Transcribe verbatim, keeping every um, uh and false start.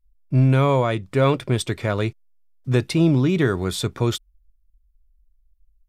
No, I don't, Mister Kelly. The team leader was supposed